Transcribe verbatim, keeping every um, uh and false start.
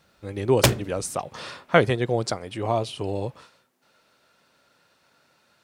可能联络的时间就比较少。他有一天就跟我讲一句话说，